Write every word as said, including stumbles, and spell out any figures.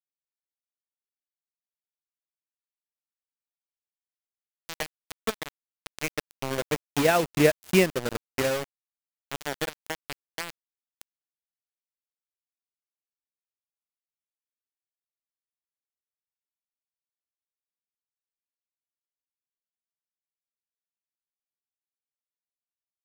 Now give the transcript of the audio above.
Y Austria, cientos de refugiados.